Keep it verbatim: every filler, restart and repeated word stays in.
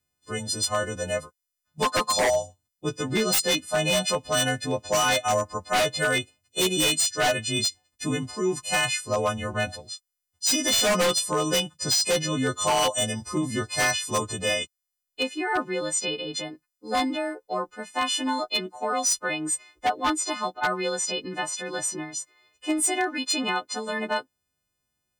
Brings is harder than ever. Book a call with the Real Estate Financial Planner to apply our proprietary eighty-eight strategies to improve cash flow on your rentals. See the show notes for a link to schedule your call and improve your cash flow today. If you're a real estate agent, lender, or professional in Coral Springs that wants to help our real estate investor listeners, consider reaching out to learn about